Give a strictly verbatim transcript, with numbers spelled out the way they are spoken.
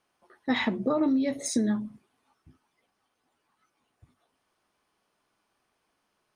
Aḥebber am yat ssna.